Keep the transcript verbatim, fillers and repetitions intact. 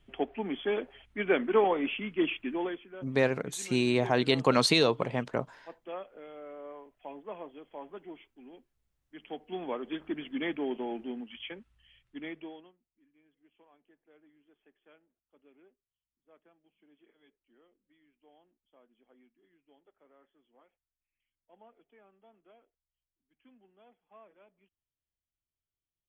Toplum ise birdenbire o eşiği geçti. Dolayısıyla ver si es alguien conocido, por ejemplo. Hatta e, fazla hazır, fazla coşkulu bir toplum var. Özellikle biz Güneydoğu'da olduğumuz için. Güneydoğu'nun bildiğiniz gibi son anketlerde yüzde seksen kadarı zaten bu sürece evet diyor. Bir yüzde on sadece hayır diyor. Yüzde on da kararsız var. Ama öte yandan da bütün bunlar hala bir